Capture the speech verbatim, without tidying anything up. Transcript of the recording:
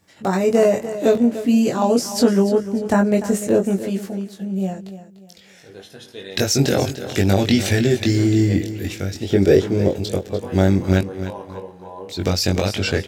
beide irgendwie auszuloten, damit es irgendwie funktioniert. Das sind ja auch genau die Fälle, die, ich weiß nicht in welchem unserer Pod, mein, mein, mein Sebastian Bartoschek,